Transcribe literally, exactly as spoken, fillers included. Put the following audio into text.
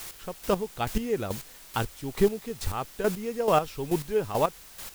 সপ্তাহ কাটিয়ে এলাম আর চোখে মুখে ঝাপটা দিয়ে যাওয়া সমুদ্রের হাওয়া